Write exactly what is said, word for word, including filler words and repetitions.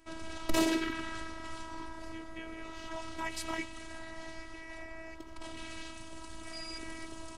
Thanks, mate.